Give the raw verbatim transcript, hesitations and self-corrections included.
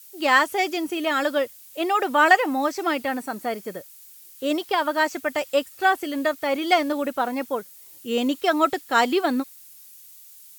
Gas ഏജൻസിയിലെ ആളുകൾ എന്നോട് വളരെ മോശമായിട്ടാണ് സംസാരിച്ചത്. എനിക്ക് അവകാശപ്പെട്ട എക്സ്ട്രാ സിലിണ്ടർ തരില്ല എന്ന് കൂടി പറഞ്ഞപ്പോൾ എനിക്ക് അങ്ങോട്ട് കലി വന്നു.